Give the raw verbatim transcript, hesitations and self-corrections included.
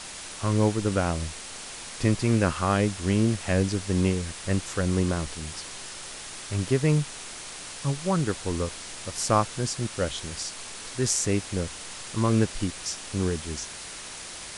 hung over the valley, tinting the high green heads of the near and friendly mountains, and giving a wonderful look of softness and freshness to this safe nook among the peaks and ridges.